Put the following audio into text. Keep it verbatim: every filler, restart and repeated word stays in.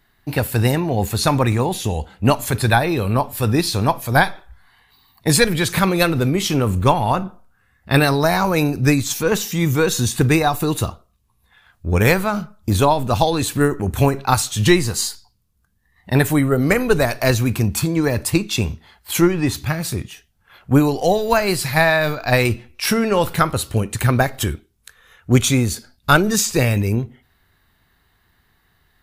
for them or for somebody else, or not for today, or not for this, or not for that. Instead of just coming under the mission of God and allowing these first few verses to be our filter. Whatever is of the Holy Spirit will point us to Jesus. And if we remember that as we continue our teaching through this passage, we will always have a true north compass point to come back to, which is understanding